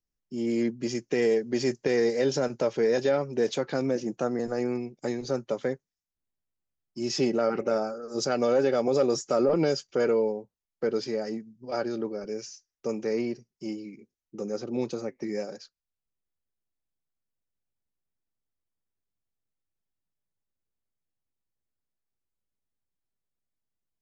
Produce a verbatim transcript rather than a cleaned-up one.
y visité, visité el Santa Fe de allá. De hecho, acá en Medellín también hay un, hay un Santa Fe. Y sí, la verdad, o sea, no le llegamos a los talones, pero, pero sí hay varios lugares donde ir y donde hacer muchas actividades.